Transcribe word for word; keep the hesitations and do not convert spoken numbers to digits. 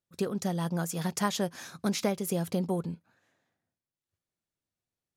die Unterlagen aus ihrer Tasche und stellte sie auf den Boden.